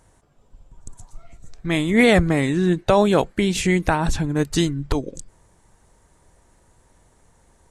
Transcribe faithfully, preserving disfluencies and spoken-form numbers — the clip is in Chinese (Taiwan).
每月每日都有必须达成的进度